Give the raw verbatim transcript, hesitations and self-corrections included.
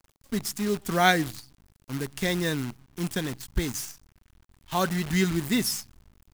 it still thrives on the Kenyan internet space. How do we deal with this?